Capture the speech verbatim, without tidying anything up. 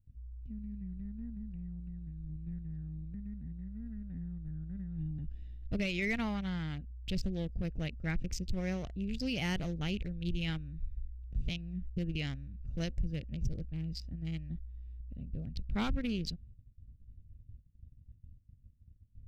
Okay, you're gonna wanna, just a little quick, like, graphics tutorial. Usually add a light or medium thing to the, um, clip, because it makes it look nice. And then, I'm gonna go into properties.